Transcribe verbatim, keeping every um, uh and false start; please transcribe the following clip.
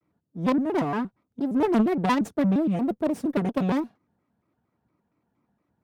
என்னடா இவ்ளோ நல்லா டான்ஸ் பண்ணி எந்த பரிசும் கிடைக்கல?